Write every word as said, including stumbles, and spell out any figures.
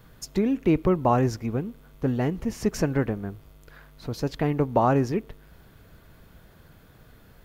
Still taper bar is given. The length is six hundred millimeters. So such kind of bar is it.